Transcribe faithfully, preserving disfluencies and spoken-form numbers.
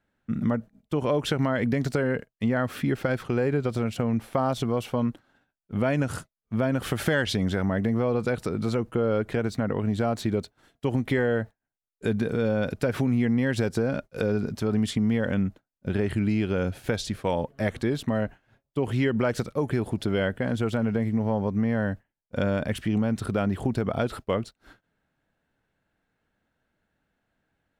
Maar toch ook, zeg maar, ik denk dat er een jaar of vier, vijf geleden, dat er zo'n fase was van weinig, weinig verversing, zeg maar. Ik denk wel dat echt, dat is ook uh, credits naar de organisatie, dat toch een keer uh, de uh, Typhoon hier neerzetten, uh, terwijl die misschien meer een reguliere festival act is, maar toch hier blijkt dat ook heel goed te werken. En zo zijn er denk ik nog wel wat meer uh, experimenten gedaan die goed hebben uitgepakt.